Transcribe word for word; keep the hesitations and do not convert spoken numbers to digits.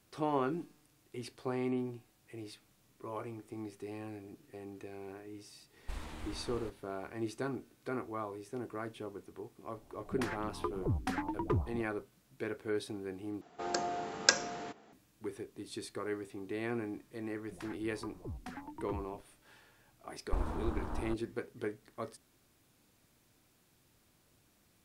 time, he's planning and he's writing things down, and, and uh, he's he's sort of uh, and he's done done it well. He's done a great job with the book. I, I couldn't have asked for a, any other better person than him with it. He's just got everything down, and, and everything. He hasn't gone off. Oh, he's got a little bit of tangent, but but I